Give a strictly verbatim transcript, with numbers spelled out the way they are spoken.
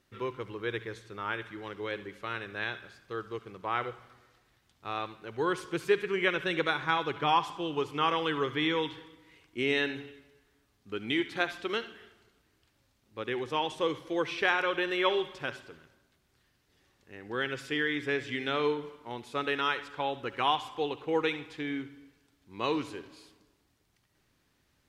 The book of Leviticus tonight, if you want to go ahead and be finding that. That's the third book in the Bible. Um, and we're specifically going to think about how the gospel was not only revealed in the New Testament, but it was also foreshadowed in the Old Testament. And we're in a series, as you know, on Sunday nights called The Gospel According to Moses.